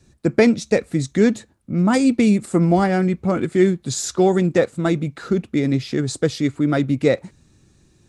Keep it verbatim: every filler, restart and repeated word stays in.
The bench depth is good. Maybe from my only point of view, the scoring depth maybe could be an issue, especially if we maybe get